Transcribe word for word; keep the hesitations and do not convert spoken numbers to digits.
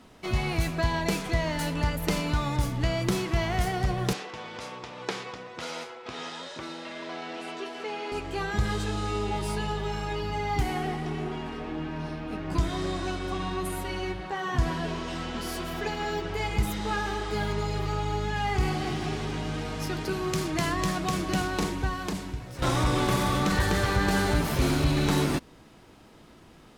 Par l'éclair glacé en plein hiver. Ce qui fait qu'un jour on se relève et qu'on reprend ses pas, le souffle d'espoir d'un nouveau rêve. Surtout n'abandonne pas, temps infini.